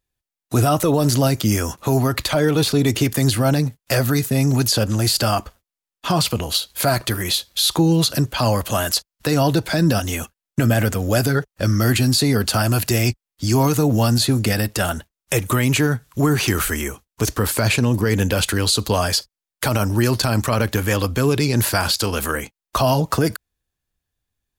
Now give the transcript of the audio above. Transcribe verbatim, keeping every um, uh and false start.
Without the ones like you, who work tirelessly to keep things running, everything would suddenly stop. Hospitals, factories, schools, and power plants, they all depend on you. No matter the weather, emergency, or time of day, you're the ones who get it done. At Grainger, we're here for you with professional-grade industrial supplies. Count on real-time product availability and fast delivery. Call, click,